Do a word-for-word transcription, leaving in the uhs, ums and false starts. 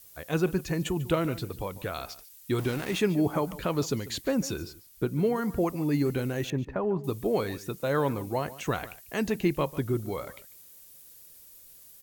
as a potential donor to the podcast. Your donation will help cover some expenses, but more importantly, your donation tells the boys that they are on the right track and to keep up the good work.